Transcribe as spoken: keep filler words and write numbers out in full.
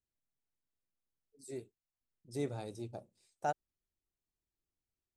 জি জি ভাই, জি ভাই।